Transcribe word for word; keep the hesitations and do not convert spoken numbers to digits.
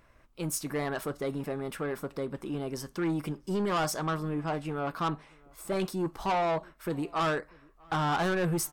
Instagram at Flipped Egg, you can find me on Twitter at Flipped Egg, but the E N egg is a three. You can email us at marvel movie pod at gmail dot com. Thank you, Paul, for the art. Uh, I don't know who's